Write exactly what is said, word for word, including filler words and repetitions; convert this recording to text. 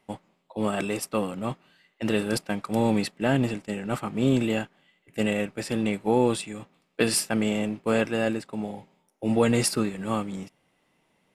como darles todo, ¿no? Entre esos están como mis planes, el tener una familia, el tener pues el negocio, pues también poderle darles como un buen estudio, ¿no? A mis